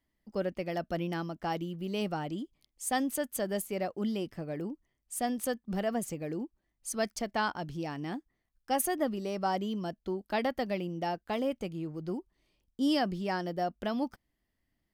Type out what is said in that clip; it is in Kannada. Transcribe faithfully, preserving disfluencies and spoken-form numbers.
ಕೊರತೆಗಳ ಪರಿಣಾಮಕಾರಿ ವಿಲೇವಾರಿ, ಸಂಸತ್ ಸದಸ್ಯರ ಉಲ್ಲೇಖಗಳು, ಸಂಸತ್ ಭರವಸೆಗಳು, ಸ್ವಚ್ಛತಾ ಅಭಿಯಾನ, ಕಸದ ವಿಲೇವಾರಿ ಮತ್ತು ಕಡತಗಳಿಂದ ಕಳೆ ತೆಗೆಯುವುದು ಈ ಅಭಿಯಾನದ ಪ್ರಮುಖ